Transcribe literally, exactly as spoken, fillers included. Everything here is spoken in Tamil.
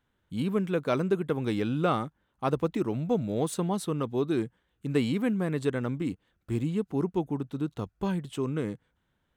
ஈவென்ட்ல கலந்துக்கிட்டவங்க எல்லாம் அத பத்தி ரொம்ப மோசமா சொன்னபோது இந்த ஈவென்ட் மேனேஜர நம்பி பெரிய பொறுப்ப கொடுத்தது தப்பாயிடுச்சோன்னு